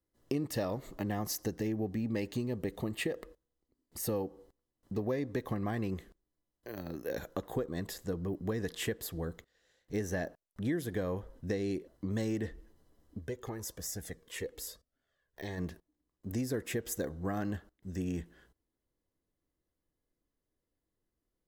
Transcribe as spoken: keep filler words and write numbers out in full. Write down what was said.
Intel announced that they will be making a Bitcoin chip. So the way Bitcoin mining uh, equipment, the way the chips work, is that years ago they made Bitcoin specific chips. And these are chips that run the